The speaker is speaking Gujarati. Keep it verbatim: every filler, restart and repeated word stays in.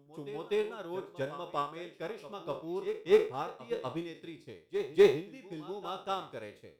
ચુમ્મોતેર ના રોજ જન્મ પામેલ કરિશ્મા કપૂર એક ભારતીય અભિનેત્રી છે જે હિન્દી ફિલ્મોમાં કામ કરે છે.